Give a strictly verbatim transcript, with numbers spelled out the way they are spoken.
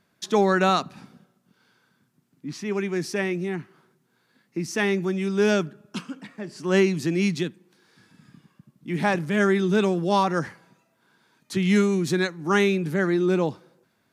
stored up. You see what he was saying here? He's saying when you lived as slaves in Egypt, you had very little water to use, and it rained very little.